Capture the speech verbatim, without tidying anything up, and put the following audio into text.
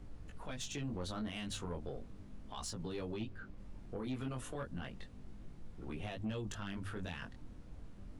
The question was unanswerable, possibly a week, or even a fortnight. We had no time for that.